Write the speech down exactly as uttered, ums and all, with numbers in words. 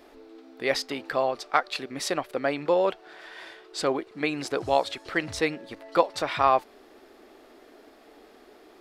the S D card's actually missing off the main board. So it means that whilst you're printing, you've got to have